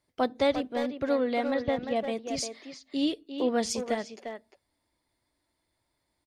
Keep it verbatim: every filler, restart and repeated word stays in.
pot derivar en problemes de diabetis i obesitat.